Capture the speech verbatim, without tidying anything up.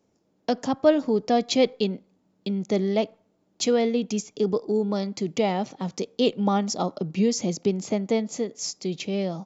A couple who tortured an intellectually disabled woman to death after eight months of abuse has been sentenced to jail